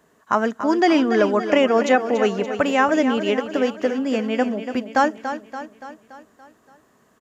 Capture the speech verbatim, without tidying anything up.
அவள் கூந்தலில் உள்ள ஒற்றை ரோஜா பூவை எப்படியாவது நீர் எடுத்து வைத்திருந்து என்னிடம் ஒப்பித்தால்